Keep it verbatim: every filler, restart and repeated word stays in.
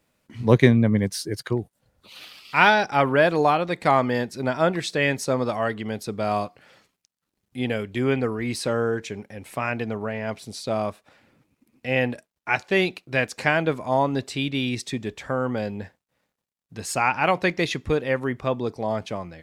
looking. I mean, it's it's cool. I I read a lot of the comments, and I understand some of the arguments about, you know, doing the research and, and finding the ramps and stuff. And I think that's kind of on the T Ds to determine the size. I don't think they should put every public launch on there.